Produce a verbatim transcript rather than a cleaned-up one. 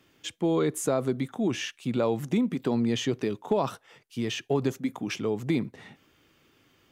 יש פה היצע וביקוש, כי לעובדים פתאום יש יותר כוח, כי יש עודף ביקוש לעובדים.